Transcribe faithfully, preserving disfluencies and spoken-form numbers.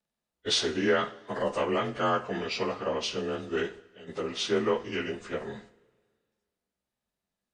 Ese día, Rata Blanca comenzó las grabaciones de Entre el cielo y el infierno.